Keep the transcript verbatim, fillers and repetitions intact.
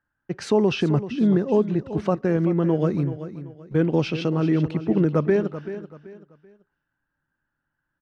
סולו שמתאים מאוד לתקופת הימים הנוראים. בין ראש השנה ליום כיפור נדבר